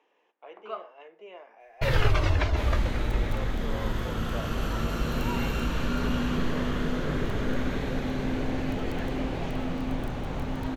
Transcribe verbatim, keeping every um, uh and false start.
I think Kau... I think I, I...